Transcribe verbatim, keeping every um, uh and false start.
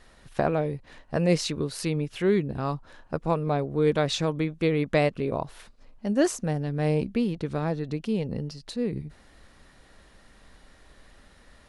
fellow, unless you will see me through now, upon my word I shall be very badly off. And this manner may be divided again into two.